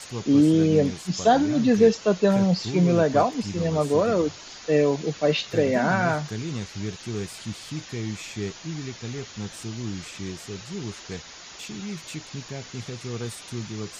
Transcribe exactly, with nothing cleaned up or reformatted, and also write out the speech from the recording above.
E sabe me dizer se tá tendo um filme legal no cinema agora? Ou, é, ou vai estrear? Чаевичек никак не хотел расстегиваться.